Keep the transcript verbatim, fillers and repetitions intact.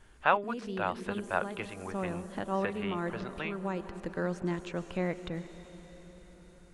How wouldst Maybe thou set about like getting within, had already said he, marred presently? The pure white of the girl's natural character.